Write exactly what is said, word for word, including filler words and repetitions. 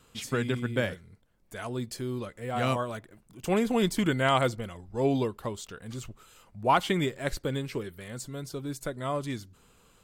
for a different day. DALL-E two, like A I yep. art, like twenty twenty-two to now has been a roller coaster, and just watching the exponential advancements of this technology is